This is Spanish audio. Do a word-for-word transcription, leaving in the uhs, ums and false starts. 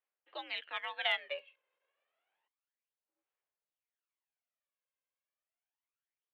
con el carro grande.